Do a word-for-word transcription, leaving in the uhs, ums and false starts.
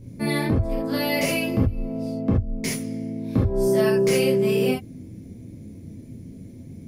Empty place, stuck with the